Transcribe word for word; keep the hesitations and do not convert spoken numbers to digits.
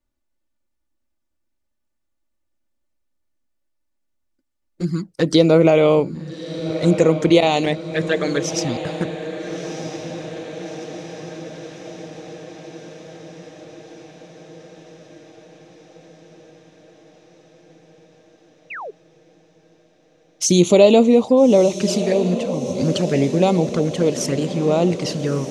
Ujú. Entiendo, claro, interrumpiría nue nuestra conversación. Sí, fuera de los videojuegos, la verdad es que sí veo mucho mucha película, me gusta mucho ver series igual, qué sé yo.